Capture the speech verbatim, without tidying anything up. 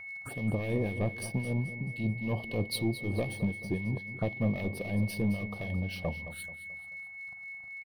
Von drei Erwachsenen, die noch dazu bewaffnet sind, hat man als Einzelner keine Chance.